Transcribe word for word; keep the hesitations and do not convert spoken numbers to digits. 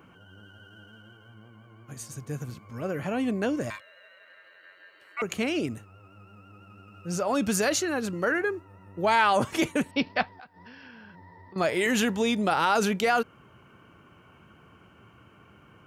Like, since the death of his brother. How do I even know that? Cain. This is the only possession? I just murdered him? Wow, look at me. My ears are bleeding, my eyes are gouged.